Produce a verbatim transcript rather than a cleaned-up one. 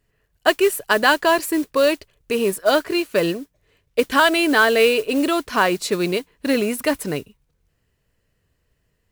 أکِس اداکار سٕنٛدۍ پٲٹھۍ تہنٛز ٲخری فلم اِتھانے نالیے انگِروتھٲے چھِ وُنہِ ریلیز گژھنَے۔